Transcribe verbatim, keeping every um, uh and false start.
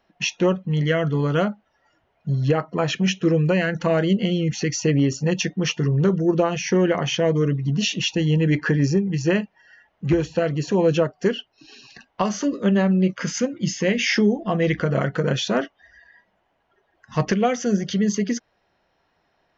altmış dört milyar dolara yaklaşmış durumda. Yani tarihin en yüksek seviyesine çıkmış durumda. Buradan şöyle aşağı doğru bir gidiş işte yeni bir krizin bize göstergesi olacaktır. Asıl önemli kısım ise şu Amerika'da arkadaşlar. Hatırlarsanız iki bin sekiz